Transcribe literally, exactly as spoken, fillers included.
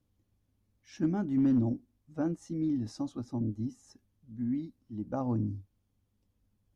Chemin du Menon, vingt-six mille cent soixante-dix Buis-les-Baronnies